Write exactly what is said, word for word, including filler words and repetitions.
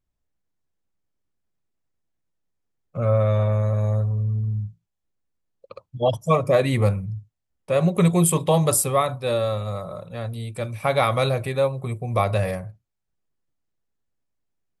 آه مؤخرا تقريبا. طيب ممكن يكون سلطان، بس بعد آه يعني كان حاجة عملها كده، ممكن يكون بعدها يعني.